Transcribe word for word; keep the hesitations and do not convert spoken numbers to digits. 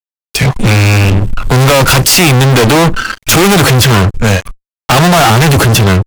음, 뭔가 같이 있는데도 조용해도 괜찮아요. 네. 아무 말 안 해도 괜찮아요.